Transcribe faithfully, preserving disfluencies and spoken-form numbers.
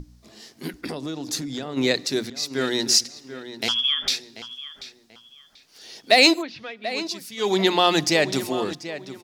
a little too young yet to have experienced anguish. Anguish might be what you feel when your mom and dad divorced.